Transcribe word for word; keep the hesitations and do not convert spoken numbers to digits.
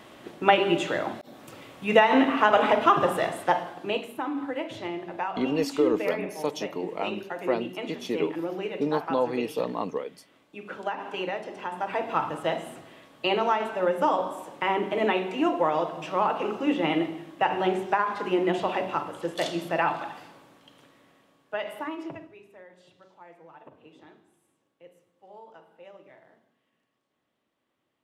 might be true. You then have a hypothesis that makes some prediction about even his girlfriend, Sachiko, and friend Ichiro do not know he is an android. You collect data to test that hypothesis, analyze the results, and in an ideal world, draw a conclusion that links back to the initial hypothesis that you set out with. But scientific research requires a lot of patience. It's full of failure.